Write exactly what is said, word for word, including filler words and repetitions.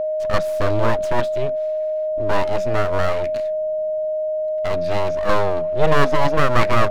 are somewhat thirsty, but it's not like I just, oh, you know, so it's not like I